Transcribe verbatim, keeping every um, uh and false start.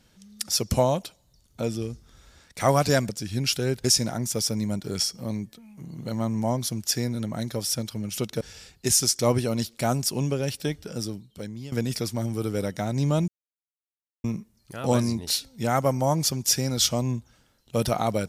Support. Also Caro hatte ja, was sich hinstellt, ein bisschen Angst, dass da niemand ist. Und wenn man morgens um zehn in einem Einkaufszentrum in Stuttgart ist es, glaube ich, auch nicht ganz unberechtigt. Also bei mir, wenn ich das machen würde, wäre da gar niemand. Ja, und weiß ich nicht. Ja, aber morgens um zehn ist schon, Leute arbeiten.